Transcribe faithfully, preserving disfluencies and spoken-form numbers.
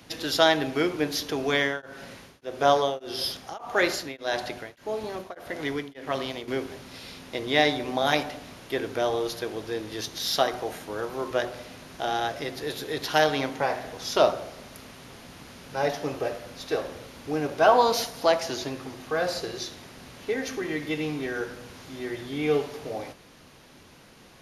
design the movements to where the bellows operates in the elastic range, well, you know, quite frankly, you wouldn't get hardly any movement. And yeah, you might get a bellows that will then just cycle forever, but uh, it's, it's, it's highly impractical. So, nice one, but still. When a bellows flexes and compresses, here's where you're getting your, your yield point.